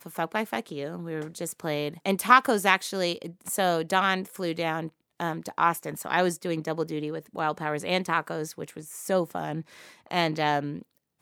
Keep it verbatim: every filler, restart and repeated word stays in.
for Fuck by Fuck You. We were just played. And Tacos actually, so Don flew down um, to Austin. So I was doing double duty with Wild Powers and Tacos, which was so fun. And um,